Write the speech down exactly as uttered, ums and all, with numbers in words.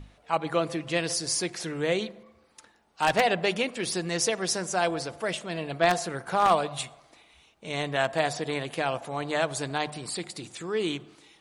I'll be going through Genesis six through eight. I've had a big interest in this ever since I was a freshman in Ambassador College in uh, Pasadena, California. That was in nineteen sixty-three